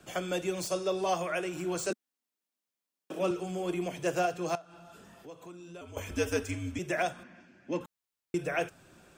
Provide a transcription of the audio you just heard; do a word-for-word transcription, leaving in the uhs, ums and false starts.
محمد صلى الله عليه وسلم والأمور محدثاتها وكل محدثة بدعة وكل بدعة